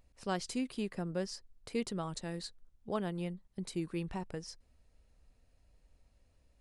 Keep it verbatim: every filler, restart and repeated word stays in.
Slice two cucumbers, two tomatoes, one onion and two green peppers.